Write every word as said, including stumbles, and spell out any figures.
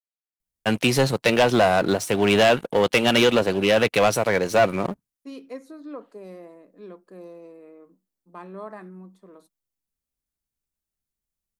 garantices o tengas la, la seguridad o tengan ellos la seguridad de que vas a regresar, ¿no? Sí, eso es lo que, lo que valoran mucho los